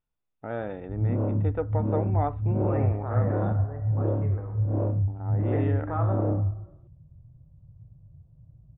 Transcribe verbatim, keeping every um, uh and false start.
É, ele meio que tenta passar o máximo Ou é ensaiado, né? Eu acho que não. Ele Aí, escala